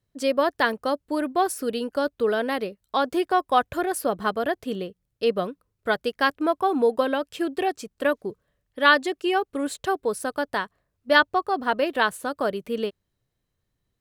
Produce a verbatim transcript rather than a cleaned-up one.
ଦେବ ତାଙ୍କ ପୂର୍ବସୂରୀଙ୍କ ତୁଳନାରେ ଅଧିକ କଠୋର ସ୍ୱଭାବର ଥିଲେ ଏବଂ ପ୍ରତୀକାତ୍ମକ ମୋଗଲ କ୍ଷୁଦ୍ରଚିତ୍ରକୁ ରାଜକୀୟ ପୃଷ୍ଠପୋଷକତା ବ୍ୟାପକ ଭାବେ ହ୍ରାସ କରିଥିଲେ ।